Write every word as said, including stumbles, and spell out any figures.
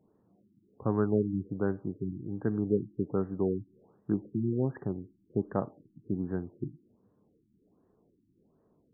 Permanent residence is an intermediate status role, which seniors can take up citizenship.